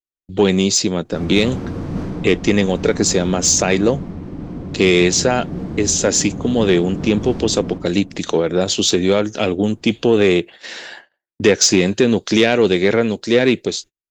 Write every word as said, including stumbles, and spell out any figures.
buenísima también. Eh, tienen otra que se llama Silo, que esa es así como de un tiempo posapocalíptico, ¿verdad? Sucedió al- algún tipo de, de accidente nuclear o de guerra nuclear y pues